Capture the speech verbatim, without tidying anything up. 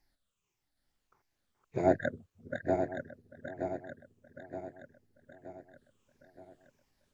क्या कर